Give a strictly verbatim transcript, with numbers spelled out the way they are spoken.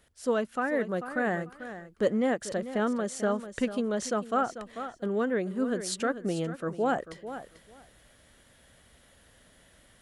So I fired my Krag, but next I found myself picking myself up and wondering who had struck me and for what.